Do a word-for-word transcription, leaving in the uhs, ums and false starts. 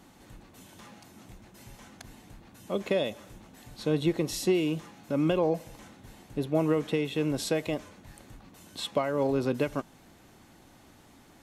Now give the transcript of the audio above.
Okay, so as you can see, the middle is one rotation, the second spiral is a different